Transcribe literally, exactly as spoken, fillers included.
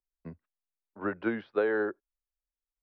reduce their